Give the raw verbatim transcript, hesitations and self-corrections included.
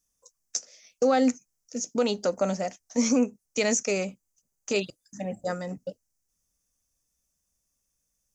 Igual es bonito conocer. Tienes que, que ir definitivamente.